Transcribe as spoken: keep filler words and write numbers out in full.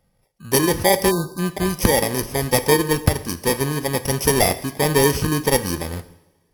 Delle foto in cui c'erano i fondatori del partito venivano cancellati quando essi li tradivano.